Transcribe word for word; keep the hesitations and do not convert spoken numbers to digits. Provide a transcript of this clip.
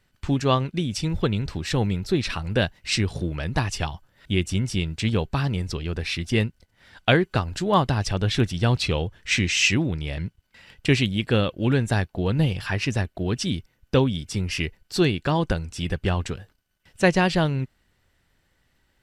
铺装沥青混凝土寿命最长的是虎门大桥，也仅仅只有八年左右的时间，而港珠澳大桥的设计要求是十五年。这是一个无论在国内还是在国际都已经是最高等级的标准。再加上